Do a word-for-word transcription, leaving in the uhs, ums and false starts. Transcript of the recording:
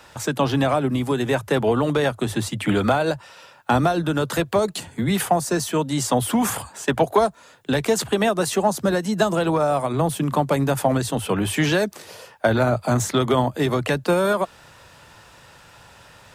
C'est en général au niveau des vertèbres lombaires que se situe le mal. Un mal de notre époque, huit Français sur dix en souffrent. C'est pourquoi la Caisse primaire d'assurance maladie d'Indre-et-Loire lance une campagne d'information sur le sujet. Elle a un slogan évocateur.